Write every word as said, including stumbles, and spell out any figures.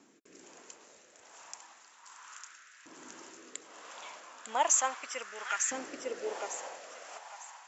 мэр санкт петербурга санкт петербурга